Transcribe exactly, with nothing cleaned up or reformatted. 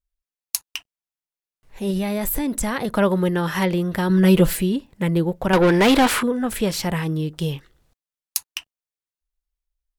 Yaya Center ikoragwo mwena wa Hurlingham, Nairobi, na nĩ gũkoragwo na irabu na biacara nyingĩ.